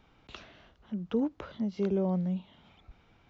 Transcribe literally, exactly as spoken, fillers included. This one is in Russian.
дуб зеленый